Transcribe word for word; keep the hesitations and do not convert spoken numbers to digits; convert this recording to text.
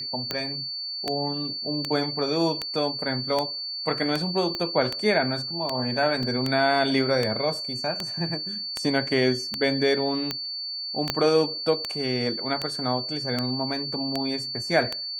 compren un, un buen producto, por ejemplo, porque no es un producto cualquiera, no es como ir a vender una libra de arroz quizás, sino que es vender un, un producto que una persona va a utilizar en un momento muy especial.